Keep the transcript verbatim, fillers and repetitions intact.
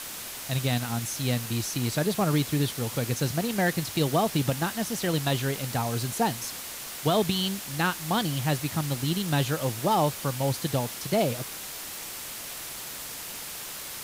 and again on C N B C. So I just want to read through this real quick. It says, many Americans feel wealthy, but not necessarily measure it in dollars and cents. Well-being, not money, has become the leading measure of wealth for most adults today.